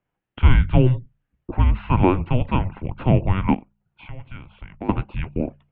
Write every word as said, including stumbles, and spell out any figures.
最终，昆士兰州政府撤回了修建水坝的计划。